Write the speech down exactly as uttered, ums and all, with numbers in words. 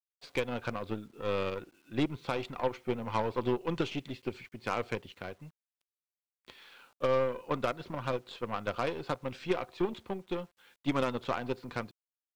Scanner kann also äh, Lebenszeichen aufspüren im Haus, also unterschiedlichste Spezialfertigkeiten. Äh, und dann ist man halt, wenn man an der Reihe ist, hat man vier Aktionspunkte, die man dann dazu einsetzen kann,